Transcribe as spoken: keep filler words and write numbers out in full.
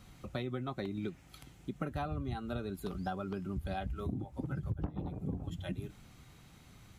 పైబడిన ఒక ఇల్లు. ఇప్పటి కాలంలో మీ అందరూ తెలుసు డబల్ బెడ్రూమ్ ఫ్లాట్లు, ఒక్కొక్కడికి ఒక డైనింగ్ రూమ్, స్టడీ